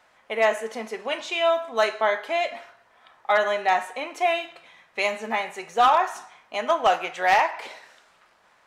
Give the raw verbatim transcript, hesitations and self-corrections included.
It has the tinted windshield, light bar kit, Arlen Ness intake, Vans and Hines exhaust, and the luggage rack.